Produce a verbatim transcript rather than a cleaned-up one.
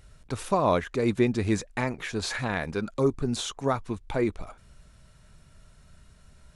Defarge gave in to his anxious hand an open scrap of paper.